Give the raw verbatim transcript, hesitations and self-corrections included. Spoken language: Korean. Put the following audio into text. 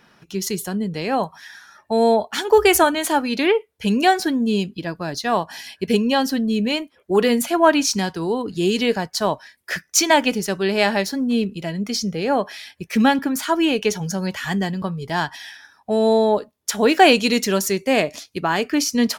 느낄 수 있었는데요. 어, 한국에서는 사위를 백년손님이라고 하죠. 이 백년손님은 오랜 세월이 지나도 예의를 갖춰 극진하게 대접을 해야 할 손님이라는 뜻인데요. 그만큼 사위에게 정성을 다한다는 겁니다. 어, 저희가 얘기를 들었을 때 이 마이클 씨는